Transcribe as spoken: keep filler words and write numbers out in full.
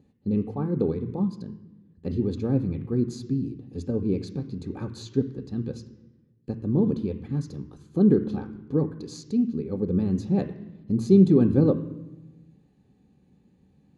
and inquired the way to Boston, that he was driving at great speed, as though he expected to outstrip the tempest, that the moment he had passed him, a thunderclap broke distinctly over the man's head, and seemed to envelop